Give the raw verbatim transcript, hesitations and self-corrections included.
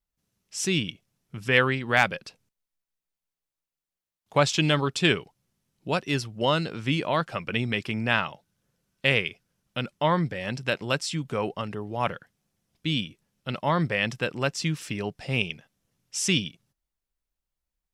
C. Very rabbit. Question number two. What is one V R company making now? A. An armband that lets you go underwater. B. An armband that lets you feel pain. C.